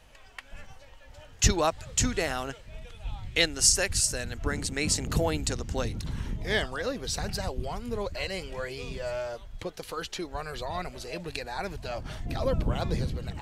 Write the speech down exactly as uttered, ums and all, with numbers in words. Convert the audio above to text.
Two up, two down in the sixth, and it brings Mason Coyne to the plate. Yeah, and really, besides that one little inning where he uh, put the first two runners on and was able to get out of it, though, Kyler Bradley has been